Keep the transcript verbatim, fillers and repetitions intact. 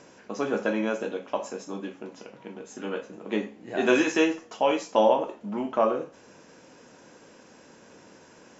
Also she was telling us that the clouds has no difference, right? Okay, the silhouettes. Okay, yeah. Does it say toy store blue colour?